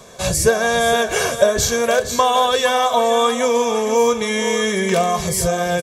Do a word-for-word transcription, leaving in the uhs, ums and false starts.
حسين اشرد ما يا عيوني يا حسين